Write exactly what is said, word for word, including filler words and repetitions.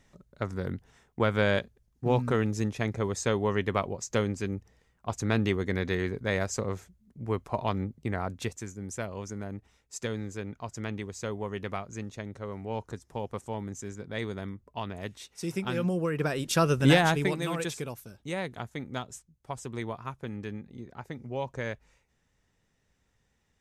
of them, whether Walker mm. and Zinchenko were so worried about what Stones and Otamendi were going to do that they are sort of were put on, you know, had jitters themselves, and then Stones and Otamendi were so worried about Zinchenko and Walker's poor performances that they were then on edge. So you think and, they were more worried about each other than yeah, actually what Norwich just, could offer? Yeah, I think that's possibly what happened, and I think Walker,